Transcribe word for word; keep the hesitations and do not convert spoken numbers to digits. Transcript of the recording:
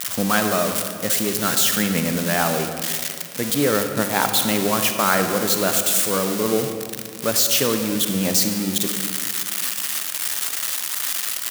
whom I love, if he is not screaming in the valley. The gear, perhaps, may watch by what is left for a little, lest Chill use me as he used